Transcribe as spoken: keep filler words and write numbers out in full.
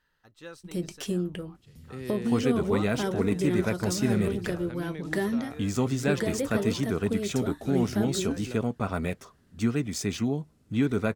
Projet de voyage pour l'été des vacanciers américains. Ils envisagent des stratégies de réduction de coûts en jouant sur différents paramètres, durée du séjour, lieu de vacances.